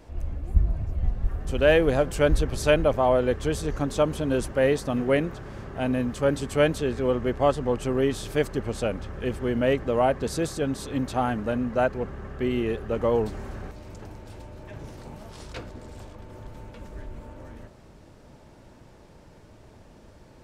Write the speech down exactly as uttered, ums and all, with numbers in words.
Today we have twenty percent of our electricity consumption is based on wind, and in twenty twenty it will be possible to reach fifty percent. If we make the right decisions in time, then that would be the goal.